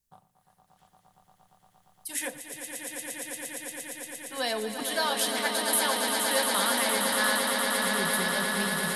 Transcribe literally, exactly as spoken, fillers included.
就是对，我不知道是他真的项目缺忙，还是他就是觉得可以